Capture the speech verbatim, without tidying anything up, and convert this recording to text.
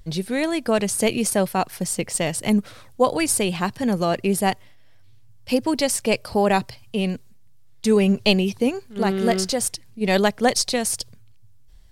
You've really got to set yourself up for success. And what we see happen a lot is that people just get caught up in doing anything. Like, mm. let's just, you know, like, let's just